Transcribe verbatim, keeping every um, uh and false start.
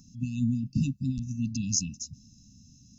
They will people of the desert.